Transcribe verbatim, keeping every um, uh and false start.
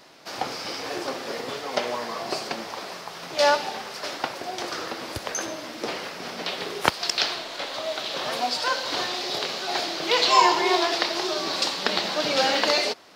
It's okay. It's gonna warm up soon. Yeah. Almost up. Yeah, yeah, really. What do you want to do?